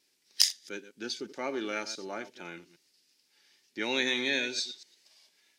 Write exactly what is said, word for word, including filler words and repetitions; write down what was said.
But this would probably last a lifetime. The only thing is,